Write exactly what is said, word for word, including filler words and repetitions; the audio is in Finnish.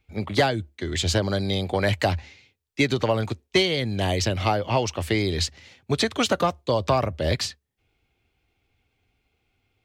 niin kuin jäykkyys ja semmoinen niin kuin ehkä tietyllä tavalla niin kuin teennäisen hauska fiilis. Mutta sitten kun sitä katsoo tarpeeksi,